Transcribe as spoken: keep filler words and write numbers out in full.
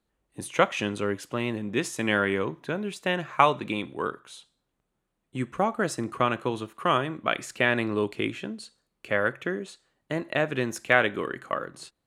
Instructions are explained in this scenario to understand how the game works. You progress in Chronicles of Crime by scanning locations, characters, and evidence category cards.